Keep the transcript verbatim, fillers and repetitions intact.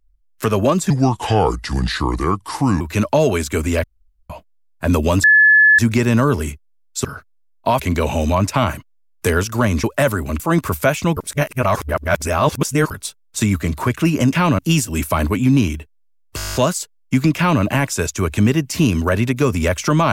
For the ones who work hard to ensure their crew can always go the extra mile, and the ones who get in early, so often go home on time. There's Grainger, everyone offering professional so you can quickly and count on easily find what you need. Plus, you can count on access to a committed team ready to go the extra mile